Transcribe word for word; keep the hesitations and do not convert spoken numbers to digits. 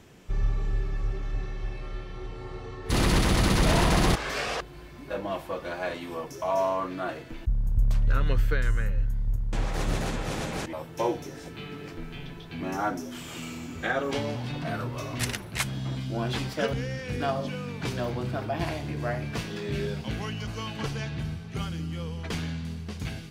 That motherfucker had you up all night. I'm a fair man. Focus. Man, I... Adderall? Adderall. Once you tell me no, you know what come behind it, right? Yeah.